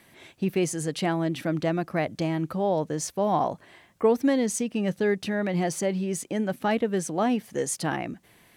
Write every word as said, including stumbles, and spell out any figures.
He faces a challenge from Democrat Dan Cole this fall. Grothman is seeking a third term and has said he's in the fight of his life this time.